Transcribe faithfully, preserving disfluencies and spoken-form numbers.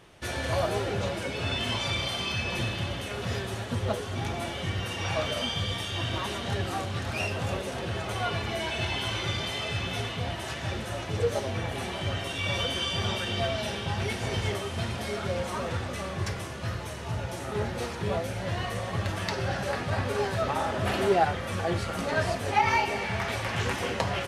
Yeah, I just